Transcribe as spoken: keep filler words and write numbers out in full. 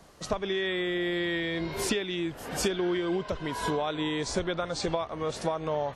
Stavili cijeli, cijelu utakmicu, ali Srbija danas je stvarno